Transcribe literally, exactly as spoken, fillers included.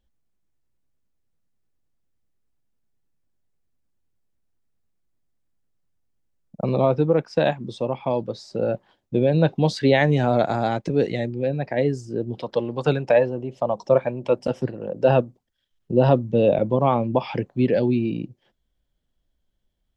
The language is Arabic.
انا لو هعتبرك سائح بصراحة، بس آه، بما انك مصري يعني ه- هعتبر يعني بما انك عايز المتطلبات اللي انت عايزها دي، فانا اقترح ان انت تسافر دهب. دهب عبارة عن بحر كبير قوي.